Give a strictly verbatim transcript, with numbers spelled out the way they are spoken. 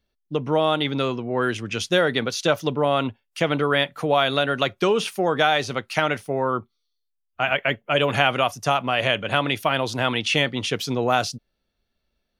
LeBron, even though the Warriors were just there again, but Steph, LeBron, Kevin Durant, Kawhi Leonard, like those four guys have accounted for, I, I, I don't have it off the top of my head, but how many finals and how many championships in the last